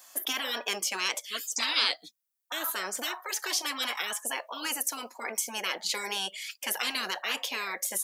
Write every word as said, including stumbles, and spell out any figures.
Let's get on into it. Let's do it. Awesome. So that first question I want to ask, because I always, it's so important to me, that journey, because I know that I care to